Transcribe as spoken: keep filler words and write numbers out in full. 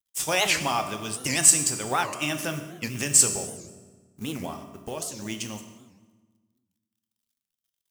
flash mob that was dancing to the rock anthem Invincible. Meanwhile, the Boston Regional